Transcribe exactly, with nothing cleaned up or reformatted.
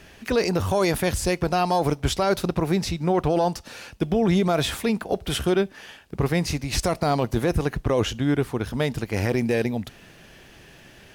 In de Gooi en Vechtstreek met name over het besluit van de provincie Noord-Holland de boel hier maar eens flink op te schudden. De provincie die start namelijk de wettelijke procedure voor de gemeentelijke herindeling om te...